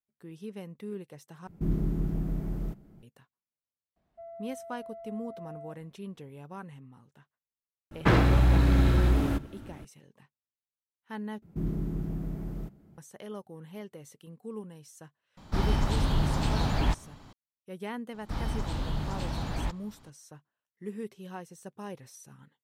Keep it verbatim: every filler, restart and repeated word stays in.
näkyi hiven tyylikästä harjoita. Mies vaikutti muutaman vuoden Gingeria vanhemmalta, ehkä ikäiseltä. Hän näytti elokuun helteessäkin kuluneissa, hyvin ja jäntevät käsivarret paljastavassa mustassa, lyhythihaisessa paidassaan.